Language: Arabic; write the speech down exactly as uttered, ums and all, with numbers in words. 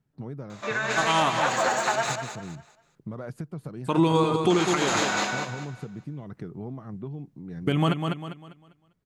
اسمه ايه ده؟ اه خمسة وسبعين ما بقى ستة وسبعين صار له طول الحياه. هم مثبتينه على كده، وهم عندهم يعني بالمن